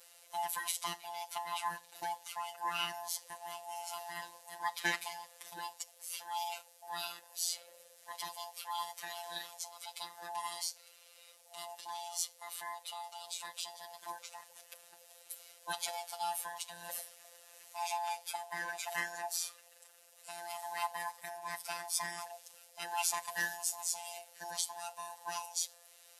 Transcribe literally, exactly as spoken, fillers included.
The first step you need to measure zero point three grams of magnesium, and we're talking zero point three grams. We're talking three three lines, and if you can't remember this, then please refer to the instructions in the course. What you need to do first off is you need to balance your balance. And we have the weight belt on the left hand side, and we set the balance and see how much the weight belt weighs.